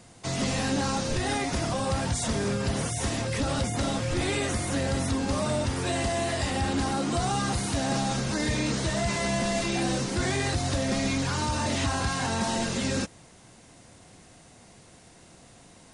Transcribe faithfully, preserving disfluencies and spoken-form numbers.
Can I pick or choose? 'Cause the pieces won't fit, and I lost everything, everything I had. You